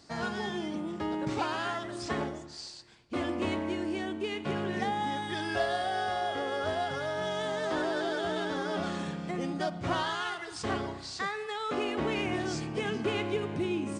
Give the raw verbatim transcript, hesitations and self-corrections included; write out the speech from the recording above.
The promises. He'll give you, he'll give you love. In the Potter's house. I know he will. He'll give you peace.